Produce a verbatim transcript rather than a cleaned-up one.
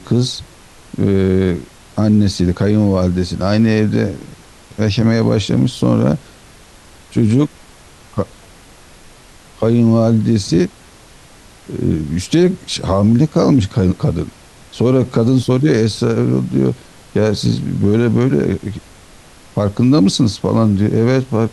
Kız e, annesiyle, kayınvalidesiyle aynı evde yaşamaya başlamış. Sonra çocuk ka- kayınvalidesi e, üstelik hamile kalmış kay- kadın. Sonra kadın soruyor, Esra Erol diyor, ya siz böyle böyle farkında mısınız falan diyor. Evet, fark